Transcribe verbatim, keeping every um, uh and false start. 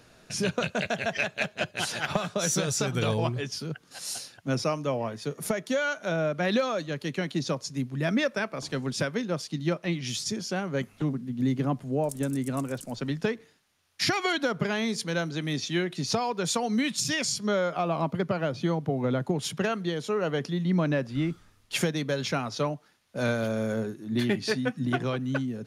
Ça, ça c'est drôle. Ça me semble d'avoir ça. Fait que, euh, ben là, il y a quelqu'un qui est sorti des boulamites, hein, parce que vous le savez, lorsqu'il y a injustice, hein, avec tous les grands pouvoirs viennent les grandes responsabilités. Cheveux de prince, mesdames et messieurs, qui sort de son mutisme, alors en préparation pour la Cour suprême, bien sûr, avec Lily Monadier, qui fait des belles chansons. Euh, l'ironie